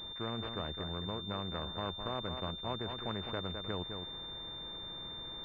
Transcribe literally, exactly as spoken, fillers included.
Drone strike in remote Nangarhar province on August twenty-seventh killed